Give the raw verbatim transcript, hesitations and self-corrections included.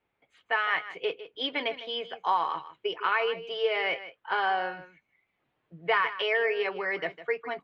that it, even if he's off, the idea of that area where the frequency